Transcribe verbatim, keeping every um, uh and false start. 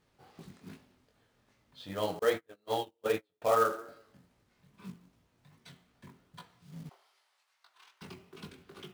so you don't break them nose plates apart.